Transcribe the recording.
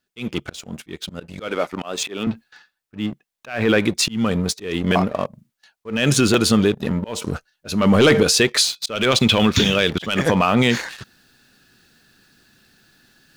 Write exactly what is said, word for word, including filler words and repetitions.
enkeltpersonsvirksomheder. De gør det i hvert fald meget sjældent, fordi der er heller ikke et team at investere i, men og, på den anden side, så er det sådan lidt, jamen, også, altså man må heller ikke være seks, så er det også en tommelfingerregel, hvis man er for mange, ikke?